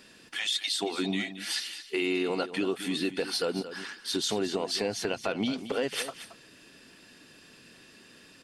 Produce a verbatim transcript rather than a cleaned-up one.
plus qui sont venus et on n'a pu refuser personne. Ce sont les anciens, c'est la famille, bref.